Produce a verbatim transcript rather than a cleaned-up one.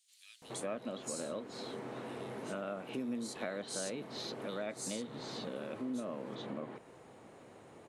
God knows what else. Uh, human parasites, arachnids, uh, who knows?